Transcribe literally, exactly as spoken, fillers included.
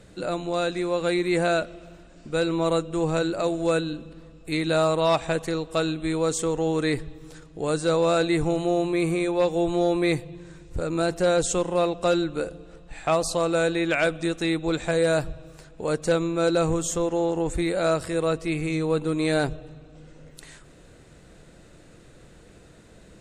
الأموال وغيرها، بل مردها الأول إلى راحة القلب وسروره وزوال همومه وغمومه، فمتى سر القلب حصل للعبد طيب الحياة وتم له السرور في آخرته ودنياه.